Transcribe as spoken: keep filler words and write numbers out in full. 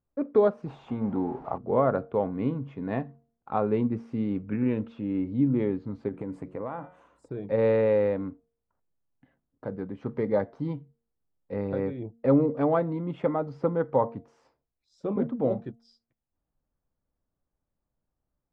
Eu tô assistindo agora, atualmente, né? Além desse Brilliant Healers, não sei o que, não sei o que lá. Sei. É... Cadê? Deixa eu pegar aqui. Pega É, aí. é um, é um anime chamado Summer Pockets. Summer Muito bom. Pockets.